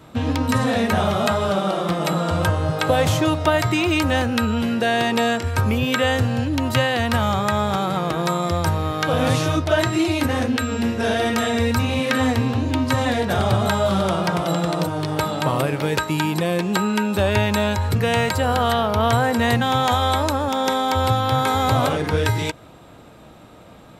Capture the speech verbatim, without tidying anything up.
Pashupati Nandan Niranjana, Pashupati Nandan Niranjana, Parvati Nandan Gajanana, Parvati